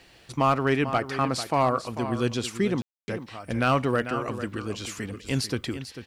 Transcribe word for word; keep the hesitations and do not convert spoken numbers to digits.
It was moderated by Thomas Farr of the Religious Freedom Project and now director of the Religious Freedom Institute.